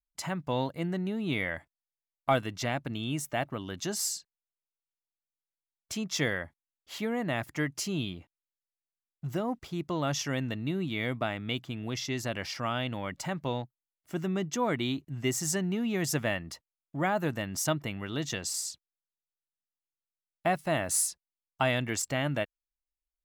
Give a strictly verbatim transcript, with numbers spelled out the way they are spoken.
temple in the new year. Are the Japanese that religious? Teacher, hereinafter tea. Though people usher in the new year by making wishes at a shrine or temple, for the majority this is a New Year's event, rather than something religious. F S. I understand that